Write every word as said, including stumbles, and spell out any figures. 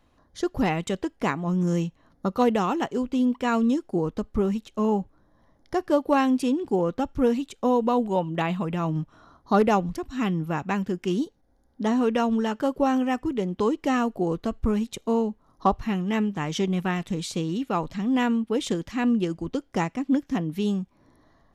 sức khỏe cho tất cả mọi người và coi đó là ưu tiên cao nhất của W H O. Các cơ quan chính của W H O bao gồm Đại hội đồng, Hội đồng chấp hành và Ban thư ký. Đại hội đồng là cơ quan ra quyết định tối cao của W H O, họp hàng năm tại Geneva, Thụy Sĩ vào tháng năm với sự tham dự của tất cả các nước thành viên.